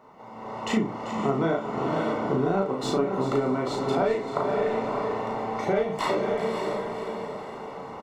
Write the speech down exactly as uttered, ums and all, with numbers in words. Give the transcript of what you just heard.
Two. And that, and that looks like it's going nice and tight. Okay.